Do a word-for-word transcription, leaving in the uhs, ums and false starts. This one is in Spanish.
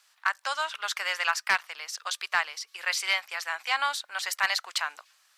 A todos los que desde las cárceles, hospitales y residencias de ancianos nos están escuchando.